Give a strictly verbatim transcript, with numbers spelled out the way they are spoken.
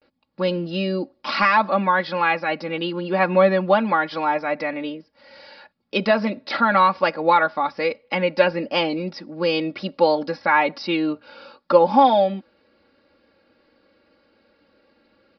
when you have a marginalized identity, when you have more than one marginalized identities, it doesn't turn off like a water faucet, and it doesn't end when people decide to go home.